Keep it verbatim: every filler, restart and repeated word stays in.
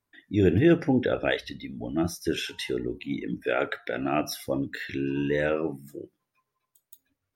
Ihren Höhepunkt erreichte die monastische Theologie im Werk Bernhards von Clairvaux.